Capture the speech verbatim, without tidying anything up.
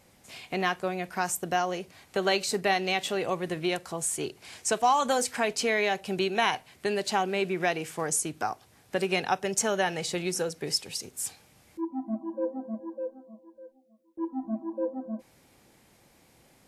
and not going across the belly. The legs should bend naturally over the vehicle seat. So if all of those criteria can be met, then the child may be ready for a seatbelt. But again, up until then, they should use those booster seats.